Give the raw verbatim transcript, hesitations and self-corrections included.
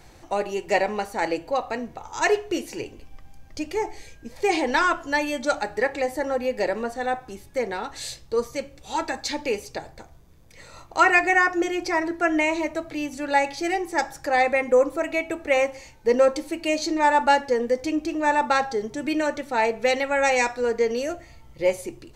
और ये गरम मसाले को अपन बारीक पीस लेंगे, ठीक है। इससे है ना अपना ये जो अदरक लहसुन और ये गरम मसाला पीसते ना तो उससे बहुत अच्छा टेस्ट आता। और अगर आप मेरे चैनल पर नए हैं तो please do like share and subscribe and don't forget to press the notification वाला बटन, द टिंग टिंग वाला button to be notified whenever I upload a new recipe.